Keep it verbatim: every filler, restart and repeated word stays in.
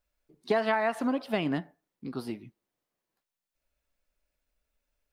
Que já é a semana que vem, né? Inclusive.